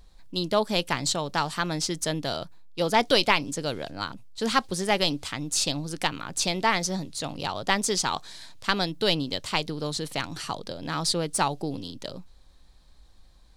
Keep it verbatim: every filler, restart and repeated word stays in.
你都可以感受到他们是真的有在对待你这个人啦，就是他不是在跟你谈钱或是干嘛，钱当然是很重要的，但至少他们对你的态度都是非常好的，然后是会照顾你的。